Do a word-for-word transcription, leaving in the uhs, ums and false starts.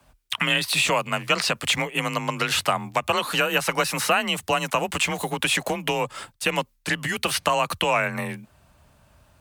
У меня есть еще одна версия, почему именно Мандельштам. Во-первых, я, я согласен с Аней в плане того, почему в какую-то секунду тема трибьютов стала актуальной.